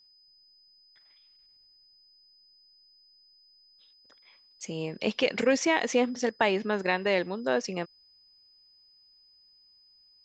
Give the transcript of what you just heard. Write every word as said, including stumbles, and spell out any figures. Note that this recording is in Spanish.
Sí, es que Rusia sí es el país más grande del mundo, sin